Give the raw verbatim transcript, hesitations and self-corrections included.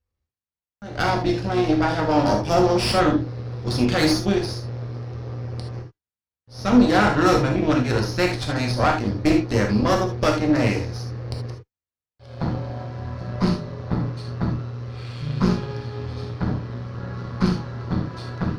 I'll be clean if I have on a polo shirt with some K-Swiss. Some of y'all girls make me want to get a sex change so I can beat that motherfucking ass.